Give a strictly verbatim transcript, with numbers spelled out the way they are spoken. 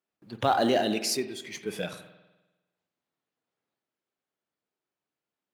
De pas aller à l'excès de ce que je peux faire.